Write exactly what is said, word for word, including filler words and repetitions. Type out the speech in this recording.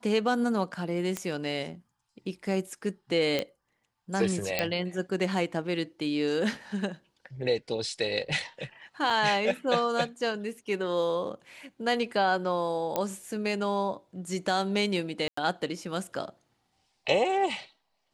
定番なのはカレーですよね。一回作ってそうで何日かすね。連続で、はい、食べるっていう。冷凍して。はい、そうなっちゃうんですけど、何かあの、おすすめの時短メニューみたいなのあったりしますか？ええ